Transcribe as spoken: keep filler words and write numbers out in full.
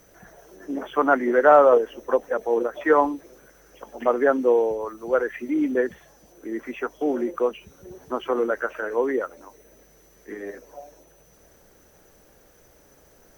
una zona liberada de su propia población, bombardeando lugares civiles, edificios públicos, no solo la Casa de Gobierno. Eh,